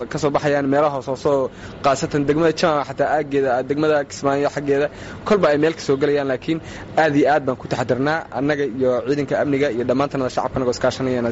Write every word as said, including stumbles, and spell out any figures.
ka soo baxayaan meelaha soo qaasatan degmada Jamac xataa aageeda degmada Kismaayo xageeda kolba ay meel ka soo galayaan laakiin aad iyo aad baan ku taxadarnaa annaga iyo ciidanka amniga iyo dhamaantan shacabkana iska kaashanayaan